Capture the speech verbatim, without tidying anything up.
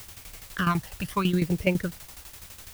um, before you even think of